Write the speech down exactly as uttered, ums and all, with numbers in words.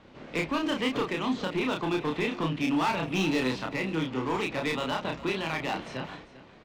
E quando ha detto che non sapeva come poter continuare a vivere sapendo il dolore che aveva dato a quella ragazza,